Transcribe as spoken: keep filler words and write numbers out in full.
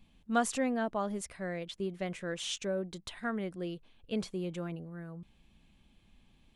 Mustering up all his courage, the adventurer strode determinedly into the adjoining room.